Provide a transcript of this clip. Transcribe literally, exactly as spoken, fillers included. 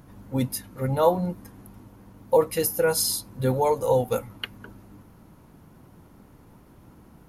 with renowned orchestras the world over.